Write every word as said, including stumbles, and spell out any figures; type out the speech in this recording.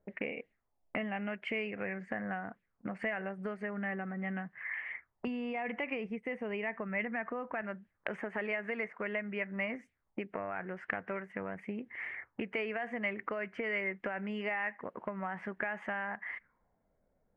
que en la noche y regresa en la, no sé, a las doce una de la mañana. Y ahorita que dijiste eso de ir a comer, me acuerdo cuando, o sea, salías de la escuela en viernes, tipo a los catorce o así, y te ibas en el coche de tu amiga co- como a su casa